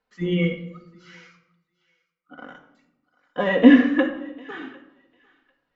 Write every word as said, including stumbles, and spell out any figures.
Sì. Eh.